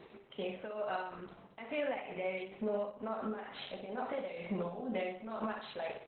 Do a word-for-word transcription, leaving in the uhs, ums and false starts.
Okay, so um, I feel like there is no, not much, okay, not that there is no, there is not much like